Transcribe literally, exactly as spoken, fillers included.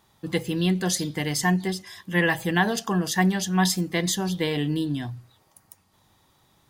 Acontecimientos interesantes relacionados con los años más intensos de El Niño.